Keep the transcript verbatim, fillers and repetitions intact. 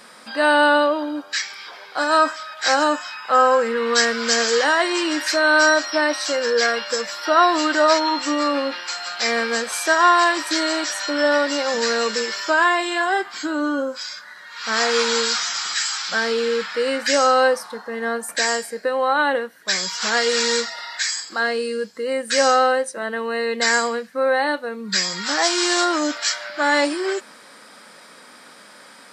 go. Oh, oh, oh, and when the lights are flashing like a photo booth and the stars exploding, we'll be fireproof. My youth, my youth is yours, tripping on skies, sipping waterfalls. My youth, my youth is yours, run away now and forevermore. My youth, my youth.